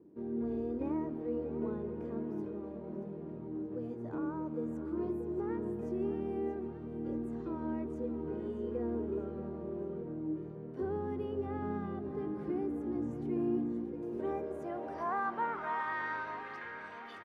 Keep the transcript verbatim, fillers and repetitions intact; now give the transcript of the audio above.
When everyone comes home with all this Christmas cheer, it's hard to be alone, putting up the Christmas tree with friends who come around.